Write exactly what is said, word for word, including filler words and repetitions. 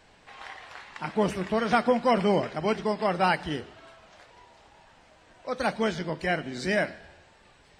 A construtora já concordou, acabou de concordar aqui. Outra coisa que eu quero dizer